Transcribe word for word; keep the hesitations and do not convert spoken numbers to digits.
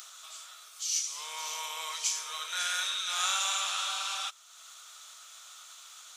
شکر لله